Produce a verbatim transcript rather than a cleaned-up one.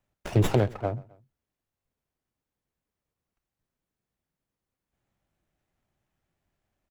괜찮을까요?